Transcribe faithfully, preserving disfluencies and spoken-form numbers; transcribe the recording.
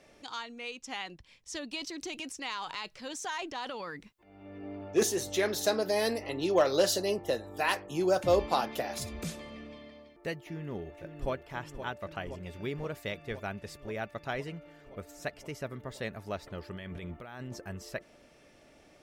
on May tenth. So get your tickets now at cosi dot org. This is Jim Semivan, and you are listening to That U F O Podcast. Did you know that podcast advertising is way more effective than display advertising, with sixty-seven percent of listeners remembering brands and six